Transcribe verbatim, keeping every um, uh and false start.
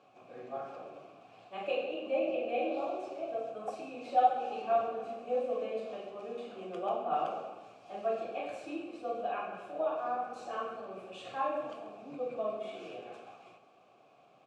Ja, kijk, ik denk in Nederland, hè, dat, dat zie ik zelf niet. Ik hou me natuurlijk heel veel bezig met productie in de landbouw. En wat je echt ziet, is dat we aan de vooravond staan van een verschuiving van hoe we produceren.